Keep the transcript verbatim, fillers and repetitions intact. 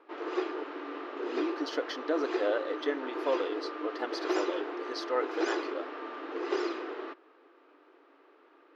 When new construction does occur, it generally follows, or attempts to follow, the historic vernacular.